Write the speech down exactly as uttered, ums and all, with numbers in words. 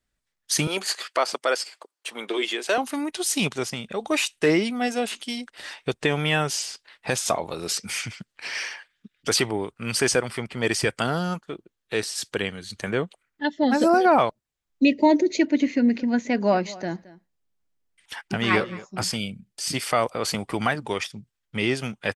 Simples, que passa, parece que tipo, em dois dias. É um filme muito simples, assim. Eu gostei, mas eu acho que eu tenho minhas ressalvas, assim. Então, tipo, não sei se era um filme que merecia tanto esses prêmios, entendeu? Mas Afonso, é me, legal. me conta o tipo de filme que você gosta Amiga, mais, assim. assim, se fala, assim, o que eu mais gosto mesmo é